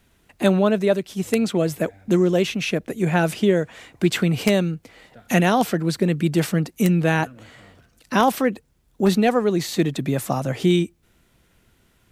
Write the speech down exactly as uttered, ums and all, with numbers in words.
And one of the other key things was that the relationship that you have here between him and Alfred was going to be different in that Alfred was never really suited to be a father. He